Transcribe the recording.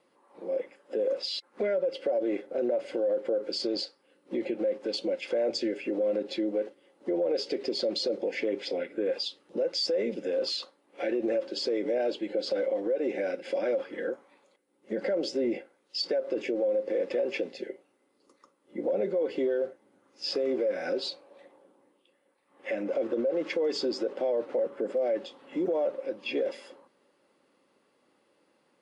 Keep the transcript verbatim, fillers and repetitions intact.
like this. Well, that's probably enough for our purposes. You could make this much fancier if you wanted to, but you'll want to stick to some simple shapes like this. Let's save this. I didn't have to save as because I already had file here. Here comes the step that you'll want to pay attention to. You want to go here, save as, and of the many choices that PowerPoint provides, you want a GIF.